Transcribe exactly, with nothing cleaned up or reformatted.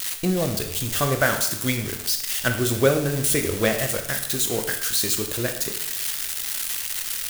In London, he hung about the green rooms and was a well-known figure wherever actors or actresses were collected.